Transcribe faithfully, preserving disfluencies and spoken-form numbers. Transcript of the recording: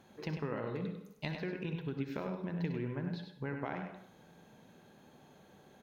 temporarily entered into a development agreement whereby